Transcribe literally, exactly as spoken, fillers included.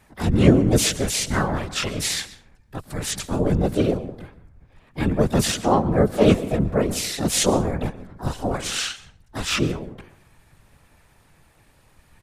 A new mistress now I chase, the first foe in the field, and with a stronger faith embrace a sword, a horse, a shield.